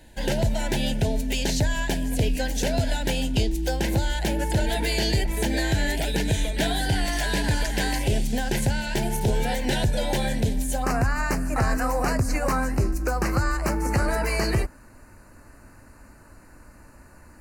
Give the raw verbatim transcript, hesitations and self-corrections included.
Love on me, don't be shy. Take control of me, get the vibe. It's gonna be lit tonight. No lie, hypnotized. Pull another one, it's alright. I know what you want.